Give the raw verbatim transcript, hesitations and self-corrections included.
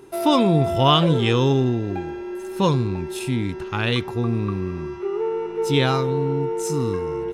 凤凰游，凤去台空，将自